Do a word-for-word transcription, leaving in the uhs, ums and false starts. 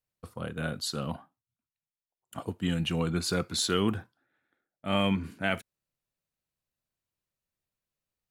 stuff like that. So I hope you enjoy this episode. Um, after